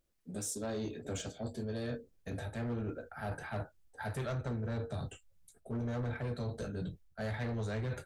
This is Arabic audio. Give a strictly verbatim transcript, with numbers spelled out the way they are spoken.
بس بقى ايه، انت مش هتحط مرايه، انت هتعمل هت... هت... هتبقى انت المرايه بتاعته. كل ما يعمل حاجه تقعد تقلده، اي حاجه مزعجه